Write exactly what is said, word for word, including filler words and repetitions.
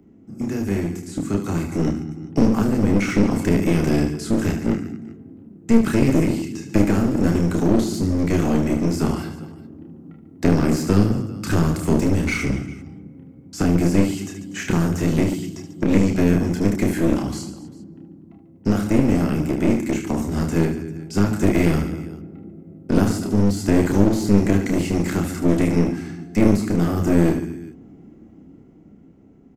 in der Welt zu verbreiten, um alle Menschen auf der Erde zu retten. Die Predigt begann in einem großen, geräumigen Saal. Der Meister trat vor die Menschen. Sein Gesicht strahlte Licht, Liebe und Mitgefühl aus. Nachdem er ein Gebet gesprochen hatte, sagte er: Lasst uns der großen göttlichen Kraft huldigen, die uns Gnade